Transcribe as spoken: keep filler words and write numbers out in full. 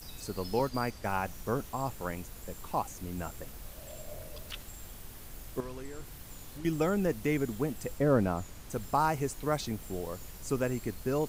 so the Lord my God burnt offerings that cost me nothing. Earlier, we learned that David went to Araunah to buy his threshing floor so that he could build